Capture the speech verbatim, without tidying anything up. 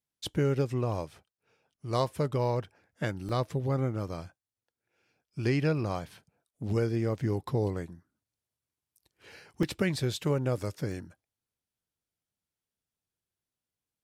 spirit of love, love for God and love for one another. Lead a life worthy of your calling. Which brings us to another theme.